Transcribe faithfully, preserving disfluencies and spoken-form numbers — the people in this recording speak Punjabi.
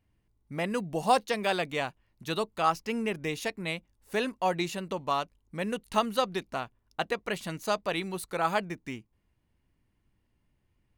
ਮੈਨੂੰ ਬਹੁਤ ਚੰਗਾ ਲੱਗਿਆ ਜਦੋਂ ਕਾਸਟਿੰਗ ਨਿਰਦੇਸ਼ਕ ਨੇ ਫ਼ਿਲਮ ਆਡੀਸ਼ਨ ਤੋਂ ਬਾਅਦ ਮੈਨੂੰ ਥੰਬਸ ਅੱਪ ਦਿੱਤਾ ਅਤੇ ਪ੍ਰਸ਼ੰਸਾ ਭਰੀ ਮੁਸਕਰਾਹਟ ਦਿੱਤੀ।